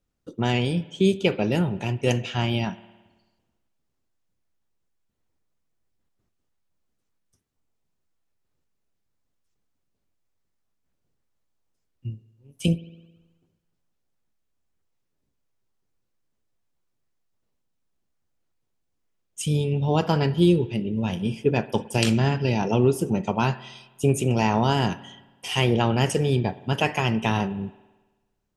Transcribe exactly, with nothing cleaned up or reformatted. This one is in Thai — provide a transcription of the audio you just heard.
ไหมที่เกี่ยวกับเรื่องของการเตือนภัยอ่ะอืมจริงจริงเพราะว่าตอนนั้นที่อยู่แผ่นดินไหวนี่คือแบบตกใจมากเลยอ่ะเรารู้สึกเหมือนกับว่าจริงๆแล้วว่าไทยเราน่าจะมีแบบมาตรการการ